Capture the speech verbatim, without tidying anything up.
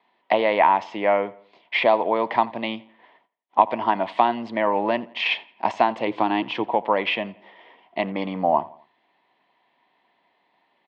A A R C O, Shell Oil Company, Oppenheimer Funds, Merrill Lynch, Asante Financial Corporation, and many more.